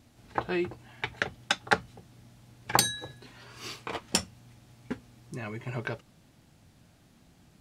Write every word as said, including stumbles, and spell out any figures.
tight. Now we can hook up.